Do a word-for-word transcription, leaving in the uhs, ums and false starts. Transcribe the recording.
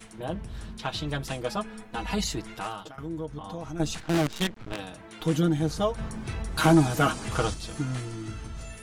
자신감 생겨서 난 할 수 있다. 작은 것부터 어. 하나씩 하나씩 네. 도전해서 가능하다. 그렇죠. 음.